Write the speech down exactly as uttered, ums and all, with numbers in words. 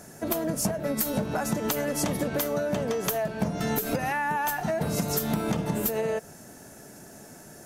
And step into the plastic and it seems to be willing. Is that the best?